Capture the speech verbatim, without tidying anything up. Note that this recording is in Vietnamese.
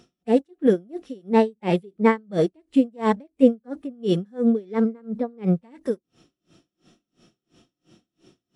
cái chất lượng nhất hiện nay tại Việt Nam bởi các chuyên gia betting có kinh nghiệm hơn mười lăm năm trong ngành cá cược.